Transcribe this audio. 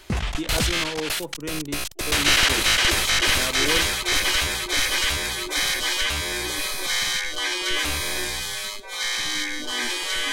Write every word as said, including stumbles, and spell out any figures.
ɗi aduna o fof rendi ɗo nokku sabu wol